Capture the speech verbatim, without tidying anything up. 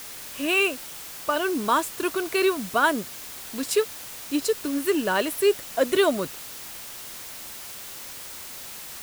ہے، پنن مس ترٛکُن کٔرِو بنٛد۔ وٕچھِو، یہِ چھُ تُہنٛزِ لالہِ سۭتۍ أدریومُت۔